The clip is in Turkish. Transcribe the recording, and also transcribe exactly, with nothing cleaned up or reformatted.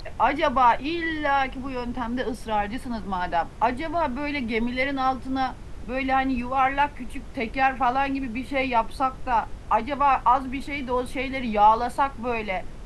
Acaba illaki bu yöntemde ısrarcısınız madem. Acaba böyle gemilerin altına böyle hani yuvarlak küçük teker falan gibi bir şey yapsak da acaba az bir şey de o şeyleri yağlasak böyle.